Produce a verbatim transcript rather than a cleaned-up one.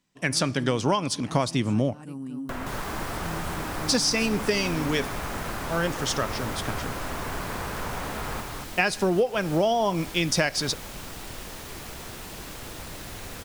and something goes wrong, it's going to cost even more. It's the same thing with our infrastructure in this country. As for what went wrong in Texas,